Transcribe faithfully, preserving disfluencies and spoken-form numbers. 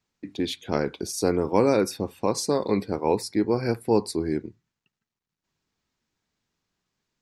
Tätigkeit ist seine Rolle als Verfasser und Herausgeber hervorzuheben.